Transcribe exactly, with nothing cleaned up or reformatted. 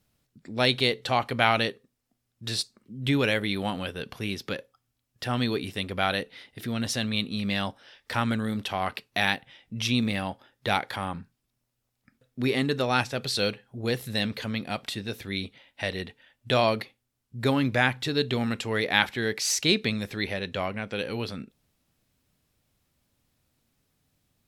like it, talk about it, just do whatever you want with it, please. But tell me what you think about it. If you want to send me an email, commonroomtalk at gmail dot com. We ended the last episode with them coming up to the three-headed dog, going back to the dormitory after escaping the three-headed dog. Not that it wasn't